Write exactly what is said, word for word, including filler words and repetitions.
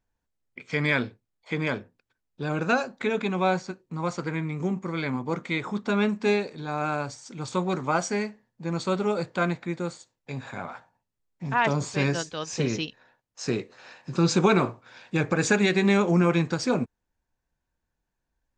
Genial, genial. La verdad, creo que no vas, no vas a tener ningún problema, porque justamente las, los software base de nosotros están escritos en Java. Ah, estupendo, Entonces, entonces, sí, sí. sí. Entonces, bueno, y al parecer ya tiene una orientación.